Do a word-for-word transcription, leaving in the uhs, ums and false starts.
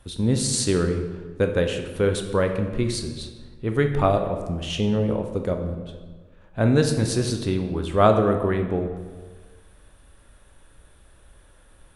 It was necessary that they should first break in pieces every part of the machinery of the government, and this necessity was rather agreeable